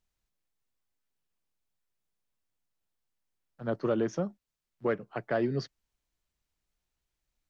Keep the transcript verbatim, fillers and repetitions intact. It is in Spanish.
La naturaleza. Bueno, acá hay unos,